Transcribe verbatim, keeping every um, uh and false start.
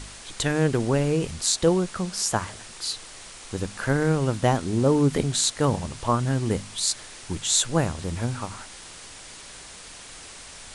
He turned away in stoical silence, with a curl of that loathing scorn upon her lips which swelled in her heart.